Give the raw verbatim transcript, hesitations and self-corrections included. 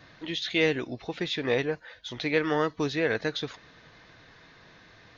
Industriels ou professionnels sont également imposés à la taxe foncière.